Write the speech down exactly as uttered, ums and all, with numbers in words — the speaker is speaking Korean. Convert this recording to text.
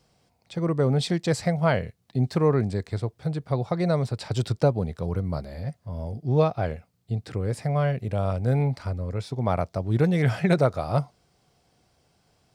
책으로 배우는 실제 생활 인트로를 이제 계속 편집하고 확인하면서 자주 듣다 보니까 오랜만에 어, 우와 알 인트로에 생활이라는 단어를 쓰고 말았다 뭐 이런 얘기를 하려다가